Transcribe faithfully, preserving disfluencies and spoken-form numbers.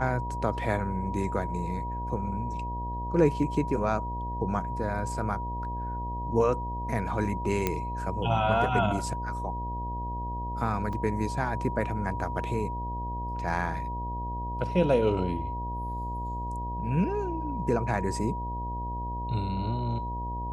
ค่าตอบแทนมันดีกว่านี้ผมก็เลยคิดคิดอยู่ว่าผมอาจจะสมัคร work and holiday ครับผอ่มมันจะเป็นวีาซ่าของอ่ามันจะเป็นวีซ่าที่ไปทำงานต่างประเทศใช่ประเทศอะไรเอ่ยอืมพี่ลองถ่ายดูสิอืม